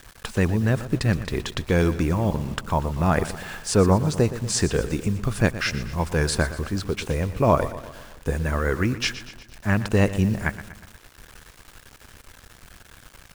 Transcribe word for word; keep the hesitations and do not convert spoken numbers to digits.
But they will never be tempted to go beyond common life so long as they consider the imperfection of those faculties which they employ, their narrow reach, and their inaction.